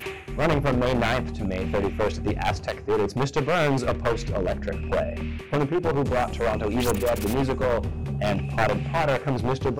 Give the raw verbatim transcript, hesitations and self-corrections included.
Running from May ninth to May thirty-first at the Aztec Theatre, it's Mister Burns, a post-electric play. From the people who brought Toronto Evil Dead the musical and Potted Potter comes Mister Burns.